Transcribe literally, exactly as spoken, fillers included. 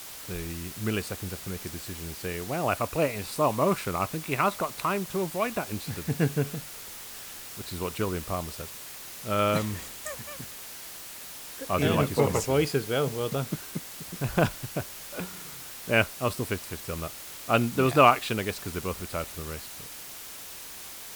the milliseconds have to make a decision and say, well, if I play it in slow motion, I think he has got time to avoid that incident. Which is what Julian Palmer said. Um, I do yeah, like his proper voice as well. Well done. Yeah, I was still fifty-fifty on that. And there was yeah. no action, I guess, because they both retired from the race.